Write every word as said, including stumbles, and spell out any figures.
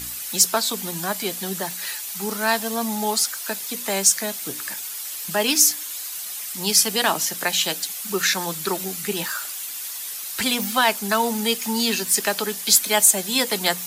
неспособный на ответный удар, буравила мозг, как китайская пытка. Борис не собирался прощать бывшему другу грех. Плевать на умные книжицы, которые пестрят советами от